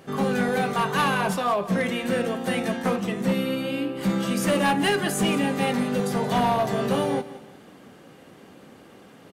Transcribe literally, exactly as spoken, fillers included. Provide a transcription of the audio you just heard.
Corner of my eye, I saw a pretty little thing approaching me. She said, I've never seen a man who looks so all alone.